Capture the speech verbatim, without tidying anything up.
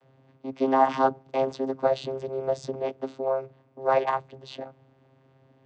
You cannot help answer the questions, and you must submit the form right after the show.